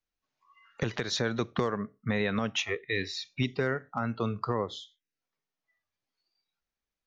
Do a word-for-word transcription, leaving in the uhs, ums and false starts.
El tercer Doctor Medianoche es Peter Anton Cross.